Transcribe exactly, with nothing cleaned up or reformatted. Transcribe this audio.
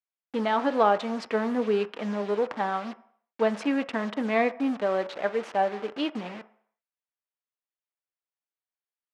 He now had lodgings during the week in the little town, whence he returned to Marygreen village every Saturday evening.